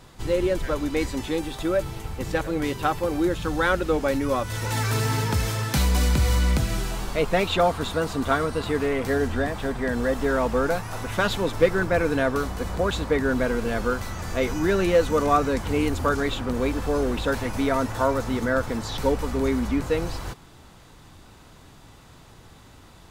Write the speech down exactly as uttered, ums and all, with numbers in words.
Canadians, but we made some changes to it. It's definitely going to be a tough one. We are surrounded though by new obstacles. Hey, thanks y'all for spending some time with us here today at Heritage Ranch out here in Red Deer, Alberta. The festival is bigger and better than ever. The course is bigger and better than ever. It really is what a lot of the Canadian Spartan racers have been waiting for, where we start to be on par with the American scope of the way we do things.